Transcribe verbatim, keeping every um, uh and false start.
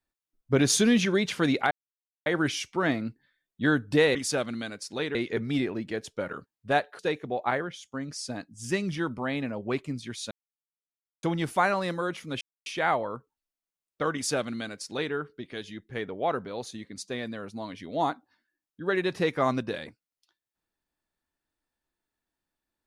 But as soon as you reach for the Irish Spring, you're dead. Seven minutes later, it immediately gets better. That unmistakable Irish Spring scent zings your brain and awakens your sense. So when you finally emerge from the shower, thirty-seven minutes later, because you pay the water bill so you can stay in there as long as you want, you're ready to take on the day.